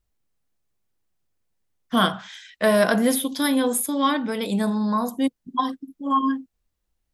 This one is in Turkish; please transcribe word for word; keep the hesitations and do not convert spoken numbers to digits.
Ha, e, Adile Sultan Yalısı var. Böyle inanılmaz büyük bir bahçesi var.